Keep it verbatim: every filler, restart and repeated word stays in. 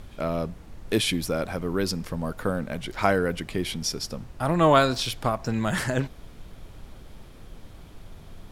uh, issues that have arisen from our current edu- higher education system. I don't know why that's just popped in my head.